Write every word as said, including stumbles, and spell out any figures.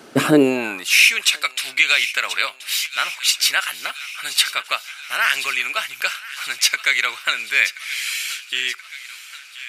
하는 쉬운 착각 두 개가 있다라고 그래요. 나는 혹시 지나갔나 하는 착각과 나는 안 걸리는 거 아닌가 하는 착각이라고 하는데 이